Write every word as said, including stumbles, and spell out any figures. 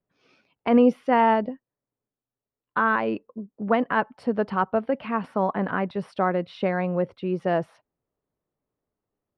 And he said, I went up to the top of the castle and I just started sharing with Jesus